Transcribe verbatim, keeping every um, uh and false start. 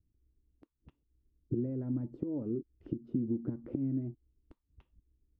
Lela macol kicibo kakene.